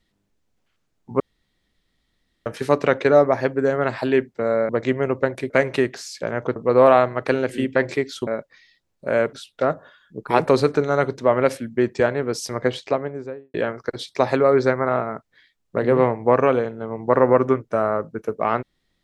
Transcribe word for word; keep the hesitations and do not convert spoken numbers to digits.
كان في فترة كده بحب دايما أحلي ب- بجيب منه بانكيك بانكيكس يعني. أنا كنت بدور على مكان اللي فيه بانكيكس وبتاع. اوكي. حتى وصلت إن أنا كنت بعملها في البيت يعني، بس ما كانش تطلع مني زي يعني، ما كانش تطلع حلو أوي زي ما أنا مم. بجيبها من بره، لأن من بره برضو أنت بتبقى